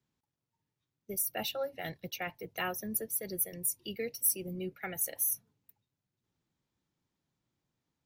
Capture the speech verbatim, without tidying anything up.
This special event attracted thousands of citizens eager to see the new premises.